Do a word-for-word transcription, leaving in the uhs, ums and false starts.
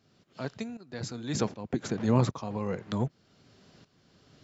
I think there's a list of topics that they want to cover right now.